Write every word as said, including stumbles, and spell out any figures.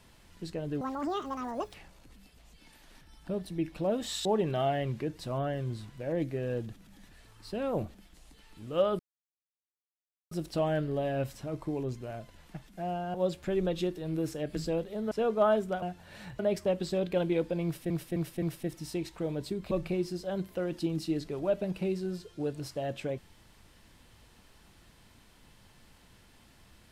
Just gonna do one more here, and then I will look. Hope to be close. forty-nine, good times, very good. So, loads of time left. How cool is that? Uh, was pretty much it in this episode. In the so guys, the, the next episode gonna be opening fin fin fin fifty-six Chroma two cases and thirteen C S G O weapon cases with the StatTrak